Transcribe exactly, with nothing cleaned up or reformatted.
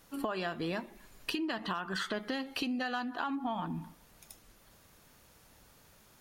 Feuerwehr, Kindertagesstätte Kinderland am Horn.